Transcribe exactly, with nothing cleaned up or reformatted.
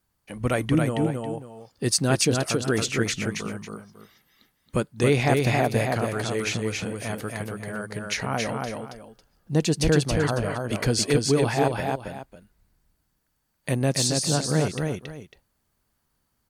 But I do, but know, I do know it's not it's just not just Grace Church member, member, but they but have they to have, have that conversation, conversation with an African American child. child. And that just tears, that just tears my heart, heart out because, because it will, it will happen. happen. And that's, and that's not, not right. right.